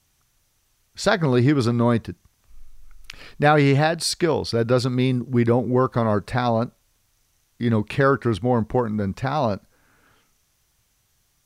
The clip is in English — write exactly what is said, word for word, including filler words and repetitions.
Secondly, he was anointed. Now, he had skills. That doesn't mean we don't work on our talent. You know, character is more important than talent.